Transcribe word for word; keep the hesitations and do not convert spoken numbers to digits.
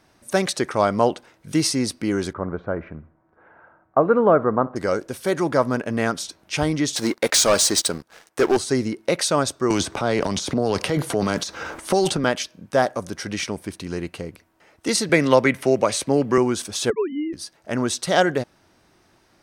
Thanks to Cryer Malt, this is Beer is a Conversation. A little over a month ago, the federal government announced changes to the excise system that will see the excise brewers pay on smaller keg formats fall to match that of the traditional fifty litre keg. This had been lobbied for by small brewers for several years and was touted to